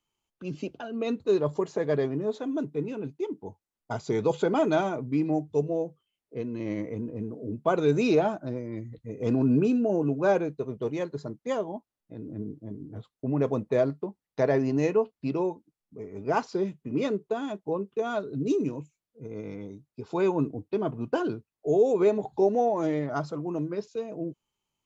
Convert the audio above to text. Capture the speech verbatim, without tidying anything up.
principalmente de la Fuerza de Carabineros, se han mantenido en el tiempo. Hace dos semanas vimos cómo en, en, en un par de días, eh, en un mismo lugar territorial de Santiago, en, en, en la comuna de Puente Alto, Carabineros tiró eh, gases, pimienta contra niños, eh, que fue un, un tema brutal. O vemos cómo eh, hace algunos meses un